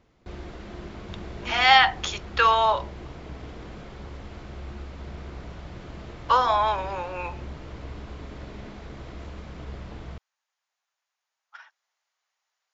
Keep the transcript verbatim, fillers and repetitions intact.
ね、きっと。うんうんうんうん。